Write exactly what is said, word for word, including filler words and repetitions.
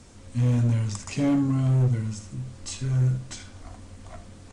And there's the camera, there's the jet.